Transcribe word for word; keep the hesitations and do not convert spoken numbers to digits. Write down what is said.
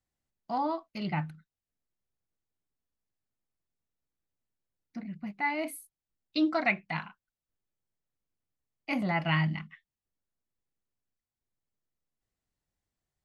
o el gato? Tu respuesta es incorrecta. Es la rana.